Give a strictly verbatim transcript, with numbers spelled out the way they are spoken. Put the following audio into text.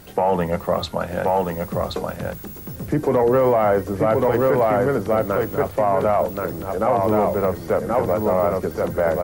balding across my head, balding across my head. People don't realize as I played fifteen minutes, I played fifteen minutes, I fouled out, and I was a little bit upset, and I was a little bit upset back.